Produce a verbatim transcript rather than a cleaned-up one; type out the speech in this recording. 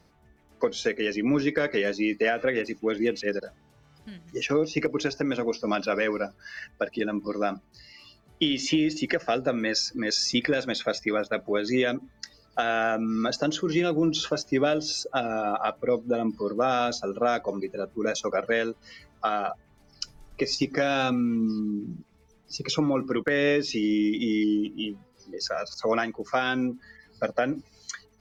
pot ser que hi hagi música, que hi hagi teatre, que hi hagi poesia, etcètera. Mm-hmm. I això sí que potser estem més acostumats a veure per aquí a l'Empordà. I sí, sí que falten més, més cicles, més festivals de poesia. Um, estan sorgint alguns festivals uh, a prop de l'Empordà, a Celrà, com Literatura Socarrel, uh, que sí que, um, sí que són molt propers i, i, i és el segon any que ho fan. Per tant,